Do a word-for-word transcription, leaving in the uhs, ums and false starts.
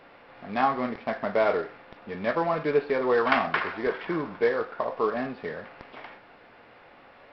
I'm now going to connect my battery. You never want to do this the other way around because you've got two bare copper ends here.